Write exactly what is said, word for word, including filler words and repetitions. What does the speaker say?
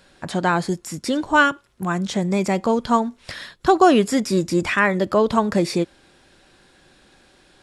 抽到的是紫荆花，完成内在沟通，透过与自己及他人的沟通，可以协